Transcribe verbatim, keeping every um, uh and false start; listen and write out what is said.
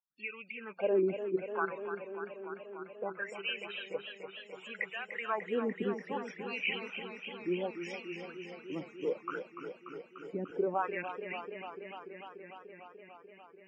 и рубины королевских пар. Это зрелище всегда приводило присутствующих в восторг. И открывали